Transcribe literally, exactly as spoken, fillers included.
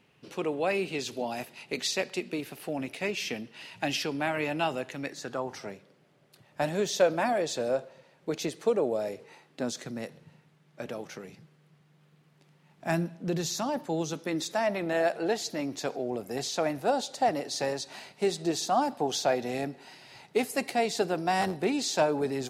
put away his wife, except it be for fornication, and shall marry another, commits adultery. And whoso marries her, which is put away, does commit adultery. And the disciples have been standing there listening to all of this. So in verse ten it says, his disciples say to him, if the case of the man be so with his